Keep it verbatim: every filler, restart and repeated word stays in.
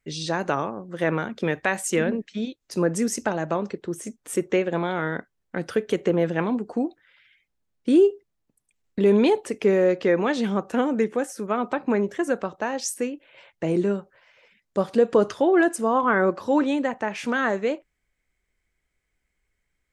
j'adore vraiment, qui me passionne. Mm-hmm. Puis tu m'as dit aussi par la bande que toi aussi, c'était vraiment un, un truc que tu aimais vraiment beaucoup. Puis le mythe que, que moi j'entends des fois souvent en tant que monitrice de portage, c'est « ben là, porte-le pas trop, là, tu vas avoir un gros lien d'attachement avec. »